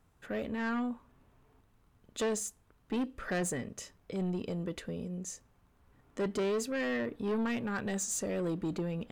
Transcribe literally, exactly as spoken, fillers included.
right now. Just be present in the in-betweens. The days where you might not necessarily be doing